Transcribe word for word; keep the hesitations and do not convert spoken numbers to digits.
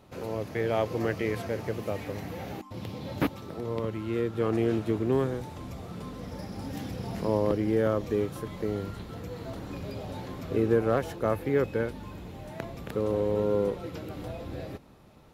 और फिर आपको मैं टेस्ट करके बताता हूँ। और ये जॉनी एंड जुगनू है, और ये आप देख सकते हैं इधर रश काफ़ी होता है। तो